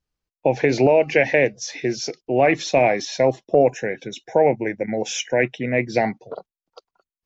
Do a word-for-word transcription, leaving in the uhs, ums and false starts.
Of his larger heads, his life-size self-portrait is probably the most striking example.